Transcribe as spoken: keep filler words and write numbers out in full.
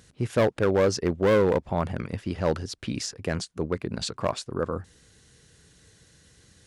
He felt there was a woe upon him if he held his peace against the wickedness across the river.